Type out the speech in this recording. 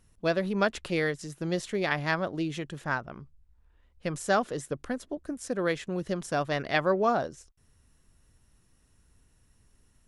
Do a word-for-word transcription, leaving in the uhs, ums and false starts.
Whether he much cares is the mystery I haven't leisure to fathom. Himself is the principal consideration with himself, and ever was.